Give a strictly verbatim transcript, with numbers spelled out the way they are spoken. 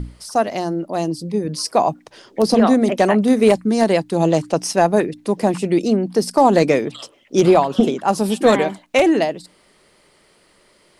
en och ens budskap. Och som ja, du Mickan, exakt. Om du vet med dig att du har lätt att sväva ut, då kanske du inte ska lägga ut i realtid. Alltså förstår Nej. du? Eller